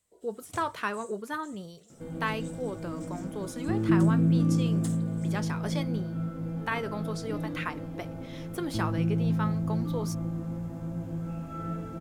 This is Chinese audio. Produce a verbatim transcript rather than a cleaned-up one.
我不知道台湾，我不知道你待过的工作室，因为台湾毕竟比较小，而且你待的工作室又在台北，这么小的一个地方工作室。